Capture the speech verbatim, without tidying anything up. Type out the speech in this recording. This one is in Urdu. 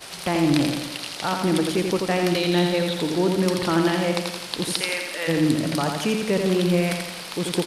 ٹائم ہے. آپ نے بچے کو ٹائم دینا ہے، اس کو گود میں اٹھانا ہے، اس سے بات چیت کرنی ہے، اس کو